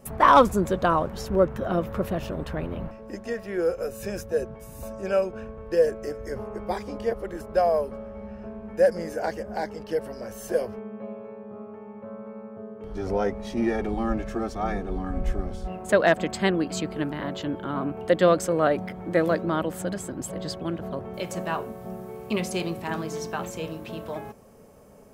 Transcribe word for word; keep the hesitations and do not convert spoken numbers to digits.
thousands of dollars worth of professional training. It gives you a, a sense that, you know, that if, if, if I can care for this dog, that means I can, I can care for myself. Just like she had to learn to trust, I had to learn to trust. So after ten weeks, you can imagine, um, the dogs are like, they're like model citizens. They're just wonderful. It's about, you know, saving families. It's about saving people.